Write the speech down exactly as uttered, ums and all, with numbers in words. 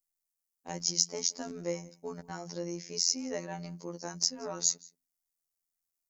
Existeix també un altre edifici de gran importància relacionat.